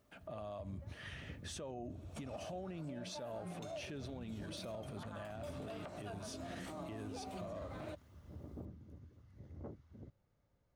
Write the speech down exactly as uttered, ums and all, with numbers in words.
Um, so, you know, honing yourself or chiseling yourself as an athlete is, is, uh,